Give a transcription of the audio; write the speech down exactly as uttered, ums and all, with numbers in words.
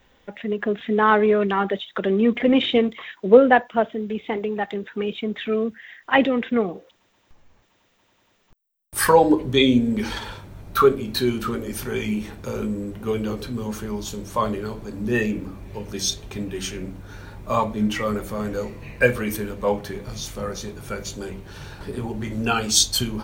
a clinical scenario, now that she's got a new clinician, will that person be sending that information through? I don't know. From being twenty-two, twenty-three and going down to Moorfields and finding out the name of this condition, I've been trying to find out everything about it as far as it affects me. It would be nice to